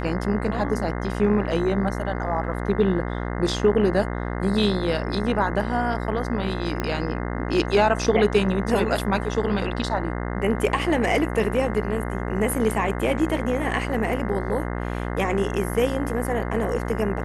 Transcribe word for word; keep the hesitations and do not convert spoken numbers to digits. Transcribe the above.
يعني أنتِ ممكن حد ساعدتيه في يوم من الأيام مثلًا أو عرّفتيه بال بالشغل ده، ييجي ييجي بعدها خلاص ما ي يعني ي يعرف شغل تاني وأنتِ ما يبقاش معاكِ شغل ما يقولكيش عليه. ده أنتِ أحلى مقالب تاخديها من الناس دي، الناس اللي ساعدتيها دي تاخدي منها أحلى مقالب والله، يعني إزاي أنتِ مثلًا أنا وقفت جنبك